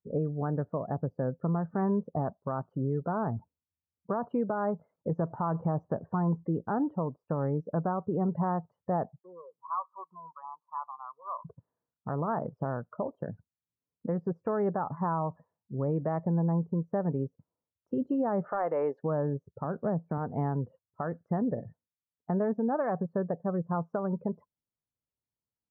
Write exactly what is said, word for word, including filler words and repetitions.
a wonderful episode from our friends at Brought to You By. Brought to You By is a podcast that finds the untold stories about the impact that big household name brands have on our world, our lives, our culture. There's a story about how, way back in the nineteen seventies, T G I Fridays was part restaurant and part tender. And there's another episode that covers how selling Kentucky